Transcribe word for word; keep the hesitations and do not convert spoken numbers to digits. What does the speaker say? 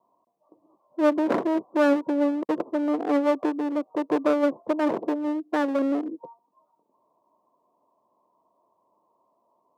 Leadership was the youngest woman ever to be elected to the Western Australian Parliament.